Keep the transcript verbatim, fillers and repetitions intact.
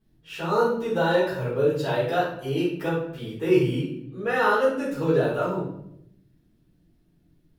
शांतिदायक herbal चाय का एक कप पीते ही मैं आनंदित हो जाता हूँ।